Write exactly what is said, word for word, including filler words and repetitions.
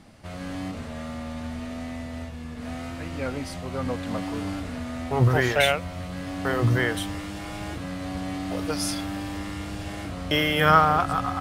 Aí alguém se fodeu na última curva. O Gvias. Foi o Gvias. Foda-se. E a,